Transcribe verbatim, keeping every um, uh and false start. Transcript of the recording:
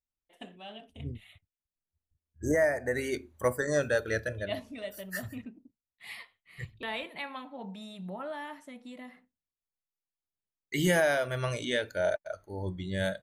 Kelihatan banget ya. Hmm. Iya, dari profilnya udah kelihatan kan. Iya, kelihatan banget. Lain emang hobi bola, saya kira. Iya, memang iya Kak. Aku hobinya